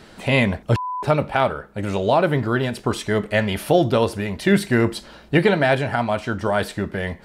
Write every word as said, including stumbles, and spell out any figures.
can a ton of powder. Like there's a lot of ingredients per scoop, and the full dose being two scoops, you can imagine how much you're dry scooping